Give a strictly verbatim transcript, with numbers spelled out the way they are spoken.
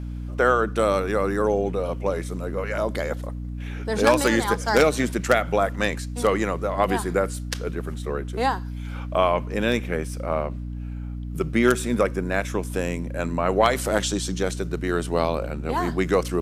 They're at uh, you know, your old uh, place, and they go, yeah, okay. There's they, no also used now, to, they also used to trap black minks. Mm. So, you know, obviously yeah. that's a different story, too. Yeah. Uh, in any case, uh, the beer seemed like the natural thing, and my wife actually suggested the beer as well, and uh, yeah. we, we go through